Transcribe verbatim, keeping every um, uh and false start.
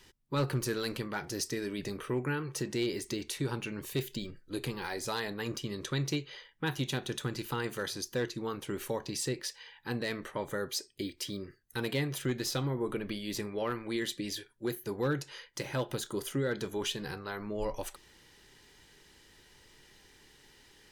Welcome to the Lincoln Baptist Daily Reading Programme. Today is day two hundred fifteen, looking at Isaiah nineteen and twenty, Matthew chapter twenty-five verses thirty-one through forty-six, and then Proverbs eighteen. And again, through the summer, we're going to be using Warren Wiersbe's With the Word to help us go through our devotion and learn more of